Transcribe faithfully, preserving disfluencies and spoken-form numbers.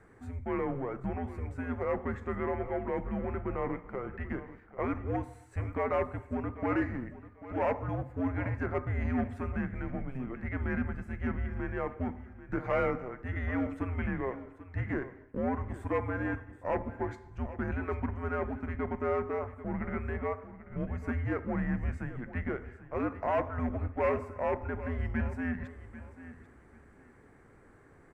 Simple है हुआ है, दोनों सिम से आपका इंस्टाग्राम अकाउंट आप लोगों ने बना रखा है, ठीक है। अगर वो सिम कार्ड आपके फोन में पड़े हैं तो आप लोगों को फॉरगेट की जगह पे यही ऑप्शन देखने को मिलेगा, ठीक है। मेरे में जैसे कि अभी मैंने आपको दिखाया था, ठीक है, ये ऑप्शन मिलेगा, ठीक है। और दूसरा मैंने आपको फर्स्ट जो पहले नंबर पे मैंने आपको तरीका बताया था फॉरगेट करने का, वो भी सही है और ये भी सही है, ठीक है। अगर आप लोगों के पास आपने अपने ईमेल से